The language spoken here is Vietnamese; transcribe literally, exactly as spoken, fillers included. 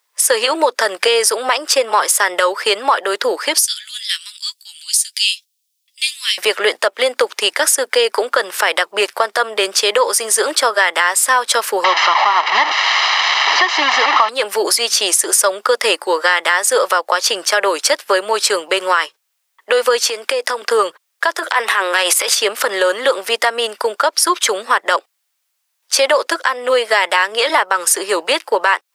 Sở hữu một thần kê dũng mãnh trên mọi sàn đấu khiến mọi đối thủ khiếp sợ luôn là mong ước của mỗi sư kê. Nên ngoài việc luyện tập liên tục thì các sư kê cũng cần phải đặc biệt quan tâm đến chế độ dinh dưỡng cho gà đá sao cho phù hợp và khoa học nhất. Chất dinh dưỡng có nhiệm vụ duy trì sự sống cơ thể của gà đá dựa vào quá trình trao đổi chất với môi trường bên ngoài. Đối với chiến kê thông thường, các thức ăn hàng ngày sẽ chiếm phần lớn lượng vitamin cung cấp giúp chúng hoạt động. Chế độ thức ăn nuôi gà đá nghĩa là bằng sự hiểu biết của bạn,